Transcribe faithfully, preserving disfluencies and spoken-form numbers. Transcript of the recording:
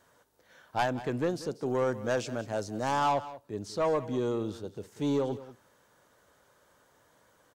I am convinced that the word measurement has now been so abused that the field